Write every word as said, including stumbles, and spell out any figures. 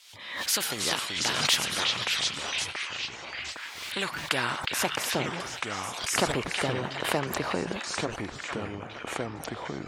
Sofia Berntsson. Lucka sexton. Kapitel femtiosju. Kapitel femtiosju.